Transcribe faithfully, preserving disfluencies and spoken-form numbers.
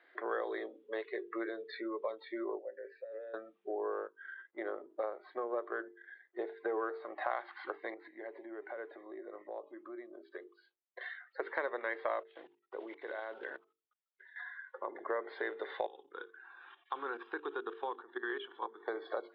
temporarily make it boot into Ubuntu or Windows seven or, you know, uh, Snow Leopard if there were some tasks or things that you had to do repetitively that involved rebooting those things. So it's kind of a nice option that we could add there. Um, grub save default, but I'm going to stick with the default configuration file because that's